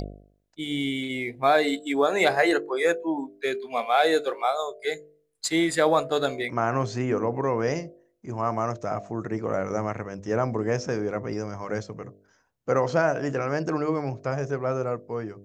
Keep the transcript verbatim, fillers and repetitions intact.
Y, joda, y, y bueno, y ajá, y el pollo de tu, de tu mamá y de tu hermano, ¿qué? Sí, se aguantó también. Mano, sí, yo lo probé y Juan, mano, estaba full rico, la verdad. Me arrepentí de la hamburguesa y hubiera pedido mejor eso, pero, pero, o sea, literalmente lo único que me gustaba de ese plato era el pollo.